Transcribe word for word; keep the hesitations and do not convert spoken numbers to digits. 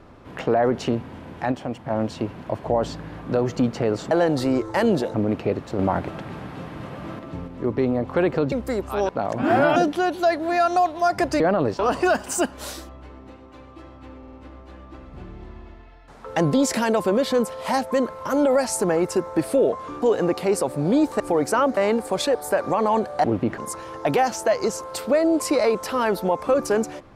Clarity and transparency, of course, those details L N G engine communicated to the market. You're being a critical people now. Uh, it's like we are not marketing journalists. And these kind of emissions have been underestimated before. In the case of methane, for example, for ships that run on will be a gas that is twenty-eight times more potent